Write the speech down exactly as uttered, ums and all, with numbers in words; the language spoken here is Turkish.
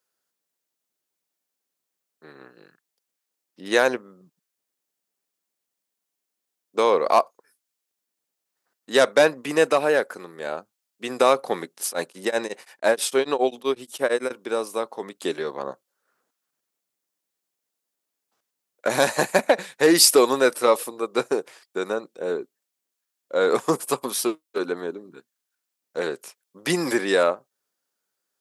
Hımm. Yani Doğru. A Ya, ben Bin'e daha yakınım ya. Bin daha komikti sanki. Yani, Ersoy'un olduğu hikâyeler biraz daha komik geliyor bana. He, işte onun etrafında dö dönen Evet. Eee, onu tam söylemeyelim de. Evet. Bin'dir ya.